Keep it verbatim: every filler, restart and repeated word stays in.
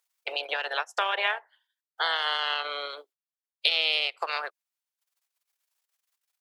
migliore della storia, um, e come